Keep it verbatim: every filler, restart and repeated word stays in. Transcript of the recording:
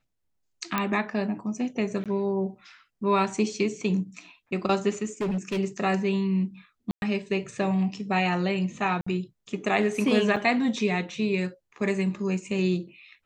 Ai, bacana, com certeza vou, vou assistir sim. Eu gosto desses filmes que eles trazem uma reflexão que vai além, sabe? Que traz assim coisas Sim. até do dia a dia. Por exemplo, esse aí